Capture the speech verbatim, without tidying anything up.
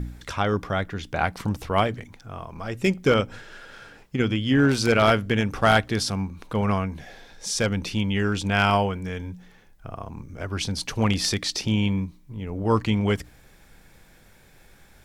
chiropractors back from thriving. Um, I think the, you know, the years that I've been in practice, I'm going on seventeen years now, and then um, ever since twenty sixteen, you know, working with